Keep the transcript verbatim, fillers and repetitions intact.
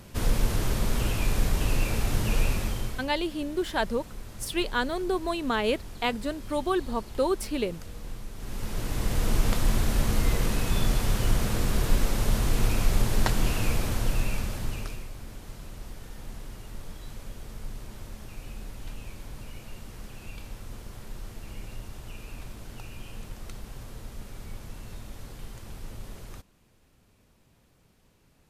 বাঙালি হিন্দু সাধক শ্রী আনন্দময়ী মায়ের একজন প্রবল ভক্তও ছিলেন।